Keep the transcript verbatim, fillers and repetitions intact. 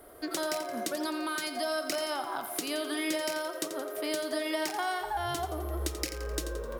Ring on my doorbell, I feel the love, I feel the love.